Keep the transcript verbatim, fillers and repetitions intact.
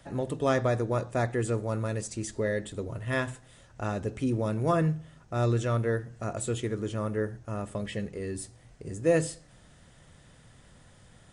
Multiply by the one factors of one minus t squared to the one half. Uh, the P one one uh, Legendre, uh, associated Legendre uh, function is, is this.